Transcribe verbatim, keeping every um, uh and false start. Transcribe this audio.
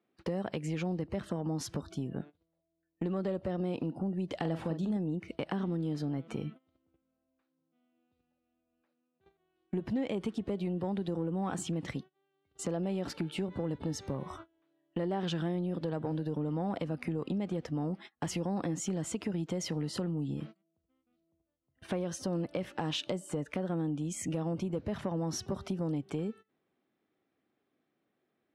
exigeant des performances sportives. Le modèle permet une conduite à la fois dynamique et harmonieuse en été. Le pneu est équipé d'une bande de roulement asymétrique. C'est la meilleure sculpture pour les pneus sport. La large rainure de la bande de roulement évacue l'eau immédiatement, assurant ainsi la sécurité sur le sol mouillé. Firestone F H S Z quatre-vingt-dix garantit des performances sportives en été,